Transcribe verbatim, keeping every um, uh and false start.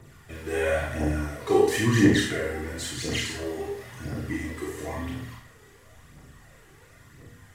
The uh, cold fusion experiments are still uh, being performed.